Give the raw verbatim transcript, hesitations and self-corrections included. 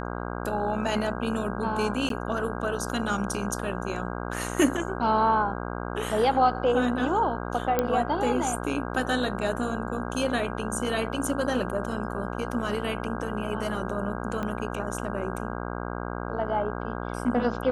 तो मैंने अपनी नोटबुक दे दी हाँ और ऊपर उसका नाम चेंज कर दिया। हाँ भैया बहुत तेज है ना। थी वो, पकड़ लिया बहुत था तेज उन्होंने। थी, पता लग गया था उनको कि ये राइटिंग से राइटिंग से पता लग गया था उनको कि ये तुम्हारी राइटिंग तो नहीं आई। देना हाँ दोनों दोनों की क्लास लगाई थी। लगाई थी। फिर उसके